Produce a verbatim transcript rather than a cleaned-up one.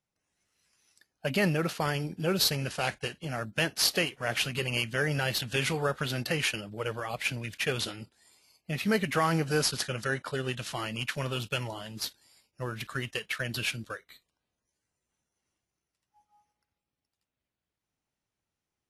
Again, notifying, noticing the fact that in our bent state, we're actually getting a very nice visual representation of whatever option we've chosen. And if you make a drawing of this, it's going to very clearly define each one of those bend lines in order to create that transition break.